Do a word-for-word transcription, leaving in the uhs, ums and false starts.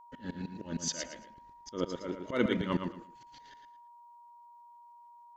in one second. So that's quite a, quite a big number.